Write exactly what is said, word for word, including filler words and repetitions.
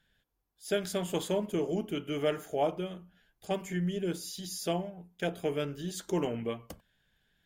cinq cent soixante route de Valfroide, trente-huit mille six cent quatre-vingt-dix Colombes